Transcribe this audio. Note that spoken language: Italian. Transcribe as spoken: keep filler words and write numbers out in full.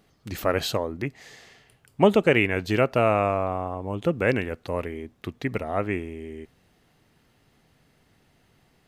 di fare soldi. Molto carina, girata molto bene, gli attori tutti bravi.